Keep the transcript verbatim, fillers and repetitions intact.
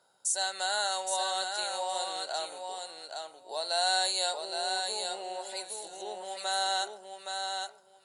السماوات والأرض ولا يؤوده حفظهما